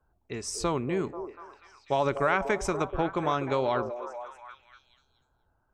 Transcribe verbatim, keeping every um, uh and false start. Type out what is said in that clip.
is so new. While the graphics of the Pokemon Go are